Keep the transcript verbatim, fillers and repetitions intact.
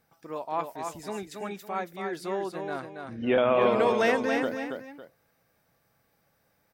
office. He's only twenty-five years old, and uh, yo, you know Landon.